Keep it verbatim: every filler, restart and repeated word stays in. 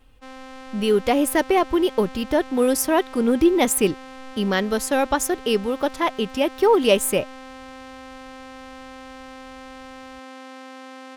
দেউতা হিচাপে আপুনি অতীতত মোৰ ওচৰত কোনোদিন নাছিল। ইমান বছৰৰ পাছত এইবোৰ কথা এতিয়া কিয় উলিয়াইছে?